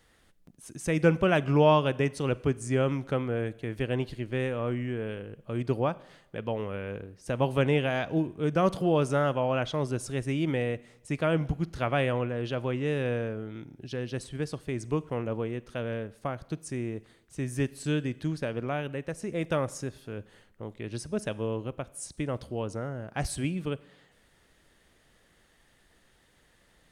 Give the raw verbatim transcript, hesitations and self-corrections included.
ça lui donne pas la gloire d'être sur le podium comme euh, que Véronique Rivet a eu, euh, a eu droit. Mais bon, euh, ça va revenir à, au, dans trois ans, elle va avoir la chance de se réessayer, mais c'est quand même beaucoup de travail. On la, je la voyais, euh, je, je la suivais sur Facebook, on la voyait tra- faire toutes ses, ses études et tout. Ça avait l'air d'être assez intensif. Donc, je ne sais pas si elle va reparticiper dans trois ans. À suivre.